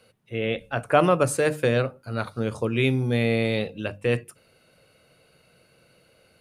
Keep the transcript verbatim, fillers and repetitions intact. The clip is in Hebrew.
עד כמה בספר אנחנו יכולים לתת